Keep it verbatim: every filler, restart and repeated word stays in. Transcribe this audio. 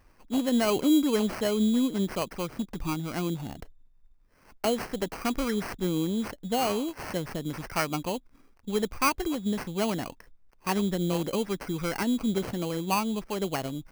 even though in doing so new insults were heaped upon her own head. As for the trumpery spoons, they, so said Missus Carbuncle, were the property of Miss Roanoke, having been made over to her unconditionally long before the wedding,